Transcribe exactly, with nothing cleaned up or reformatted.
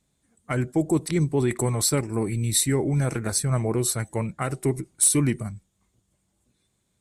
Al poco tiempo de conocerlo inició una relación amorosa con Arthur Sullivan.